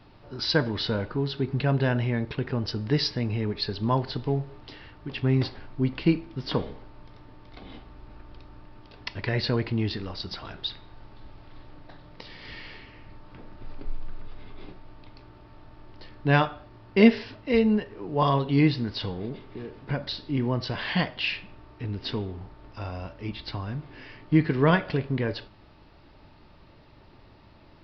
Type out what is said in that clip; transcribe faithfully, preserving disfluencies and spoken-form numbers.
several circles, we can come down here and click onto this thing here which says multiple, which means we keep the tool. Okay, so we can use it lots of times. Now, if in while using the tool, perhaps you want to hatch in the tool uh, each time, you could right click and go to